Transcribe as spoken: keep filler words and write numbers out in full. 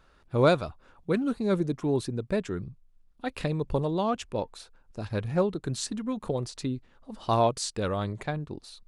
However, when looking over the drawers in the bedroom, I came upon a large box that had held a considerable quantity of hard stearine candles.